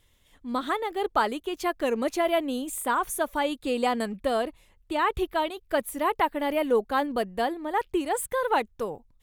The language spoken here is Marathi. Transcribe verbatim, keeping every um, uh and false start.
महानगरपालिकेच्या कर्मचाऱ्यांनी साफसफाई केल्यानंतर त्या ठिकाणी कचरा टाकणाऱ्या लोकांबद्दल मला तिरस्कार वाटतो.